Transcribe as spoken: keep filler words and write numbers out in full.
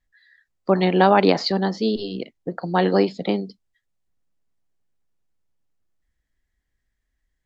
poner la variación así, como algo diferente.